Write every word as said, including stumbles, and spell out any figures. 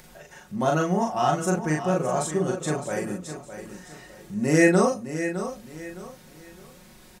మనము answer paper రాసుకుని వచ్చాం పైనుంచి. నేను నేను నేను